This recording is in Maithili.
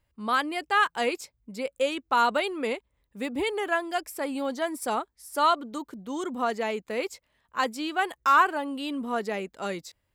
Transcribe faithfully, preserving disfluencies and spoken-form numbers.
मान्यता अछि जे एहि पाबनिमे विभिन्न रङ्गक संयोजनसँ सब दुःख दूर भऽ जाइत अछि आ जीवन आर रङ्गीन भऽ जाइत अछि।